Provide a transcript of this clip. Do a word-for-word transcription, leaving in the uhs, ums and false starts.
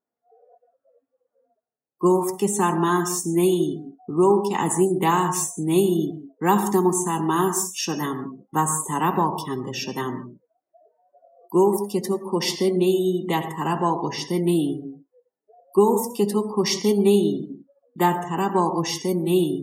گفت که سرمست نی، رو که از این دست نی. رفتم و سرمست شدم و از طرب آکنده شدم. گفت که تو کشته نی، در طرب آغشته نی. گفت که تو کشته نی، در طرب آغشته نی.